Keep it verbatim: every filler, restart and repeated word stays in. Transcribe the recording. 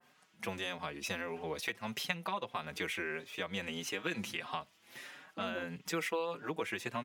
中间的话，有些人如果血糖偏高的话呢，就是需要面临一些问题哈。嗯，就是说，如果是血糖